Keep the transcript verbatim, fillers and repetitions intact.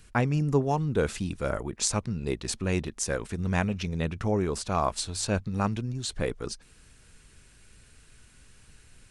I mean the wander fever which suddenly displayed itself in the managing and editorial staffs of certain London newspapers.